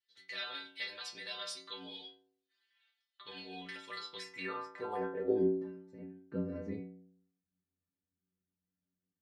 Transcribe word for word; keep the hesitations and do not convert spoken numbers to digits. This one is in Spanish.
explicaba y además me daba así como, como refuerzos positivos. Qué buena pregunta, ¿sí? Cosas así.